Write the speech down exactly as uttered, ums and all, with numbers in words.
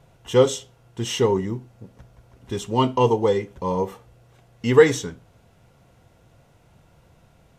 just to show you this one other way of erasing.